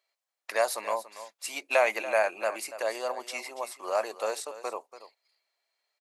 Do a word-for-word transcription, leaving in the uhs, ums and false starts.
creas o no. Sí, la, la, la bici te va a ayudar muchísimo a sudar y todo eso, pero